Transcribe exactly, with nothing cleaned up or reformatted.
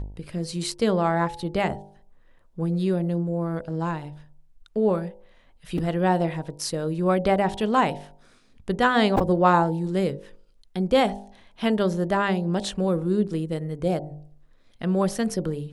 because you still are after death, when you are no more alive. Or, if you had rather have it so, you are dead after life, but dying all the while you live. And death handles the dying much more rudely than the dead, and more sensibly,